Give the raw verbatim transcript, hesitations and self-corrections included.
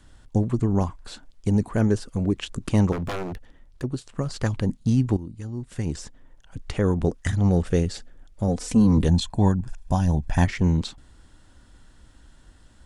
Over the rocks, in the crevice on which the candle burned, there was thrust out an evil yellow face, a terrible animal face, all seamed and scored with vile passions.